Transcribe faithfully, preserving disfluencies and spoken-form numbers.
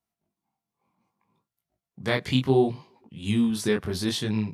that people use their position